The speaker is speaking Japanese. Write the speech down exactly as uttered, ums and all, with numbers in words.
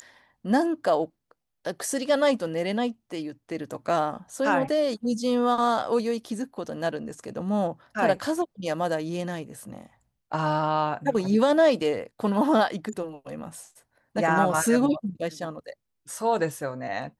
なんかを、薬がないと寝れないって言ってるとか、そういうはい。ので友人はおいおい気づくことになるんですけども、ただはい。家族にはまだ言えないですね。ああ、な多分るほど。言わないでこのまま行くと思います。なんかいやー、まあでもうすごいも、心配しちゃうので。そうですよね。